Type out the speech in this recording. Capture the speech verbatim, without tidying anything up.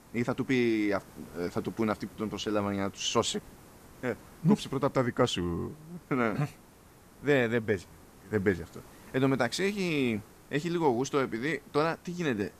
Ή θα του, πει, θα του πούνε αυτοί που τον προσέλαβαν για να τους σώσει. Ε, κόψε πρώτα από τα δικά σου. δεν, δεν παίζει. Δεν παίζει αυτό. Εν τω μεταξύ έχει, έχει λίγο γούστο, επειδή τώρα τι γίνεται.